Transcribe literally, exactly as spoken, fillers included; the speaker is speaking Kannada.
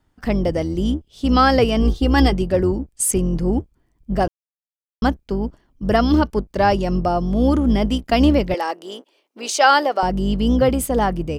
ಖಂಡದಲ್ಲಿ ಹಿಮಾಲಯನ್ ಹಿಮನದಿಗಳು ಸಿಂಧೂ, ಗಂಗಾ ಮತ್ತು ಬ್ರಹ್ಮಪುತ್ರ ಎಂಬ ಮೂರು ನದಿ ಕಣಿವೆಗಳಾಗಿ ವಿಶಾಲವಾಗಿ ವಿಂಗಡಿಸಲಾಗಿದೆ.